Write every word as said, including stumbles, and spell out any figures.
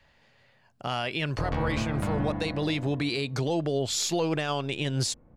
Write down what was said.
uh, in preparation for what they believe will be a global slowdown in